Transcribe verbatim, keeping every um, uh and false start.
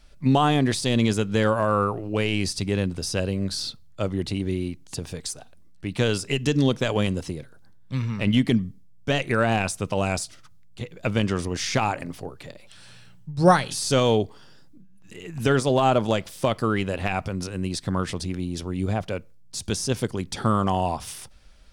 My understanding is that there are ways to get into the settings of your T V to fix that, because it didn't look that way in the theater. Mm-hmm. And you can bet your ass that the last Avengers was shot in four K. Right. So there's a lot of like fuckery that happens in these commercial T Vs where you have to specifically turn off